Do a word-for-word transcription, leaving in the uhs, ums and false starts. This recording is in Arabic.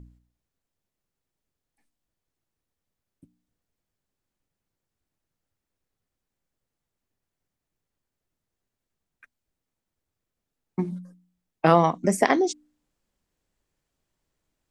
اه بس انا